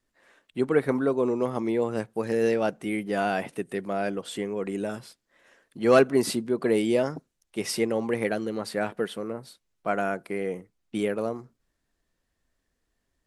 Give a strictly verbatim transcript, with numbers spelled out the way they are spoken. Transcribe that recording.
Yo, por ejemplo, con unos amigos, después de debatir ya este tema de los cien gorilas, yo al principio creía que cien hombres eran demasiadas personas para que pierdan.